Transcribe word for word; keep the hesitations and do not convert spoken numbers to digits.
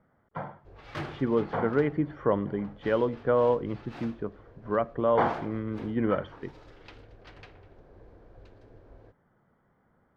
She was graduated from the Geological Institute of Wrocław University.